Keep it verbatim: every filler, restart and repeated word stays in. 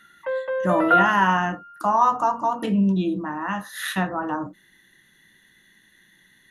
Rồi á, có có có tin gì mà gọi là